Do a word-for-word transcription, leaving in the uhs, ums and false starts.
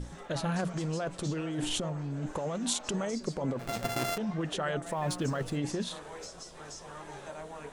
as I have been led to believe some comments to make upon their proposition, which I advanced in my thesis.